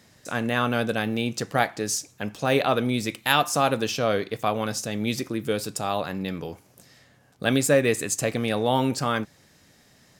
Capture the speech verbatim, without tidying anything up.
I now know that I need to practice and play other music outside of the show if I want to stay musically versatile and nimble. Let me say this, it's taken me a long time.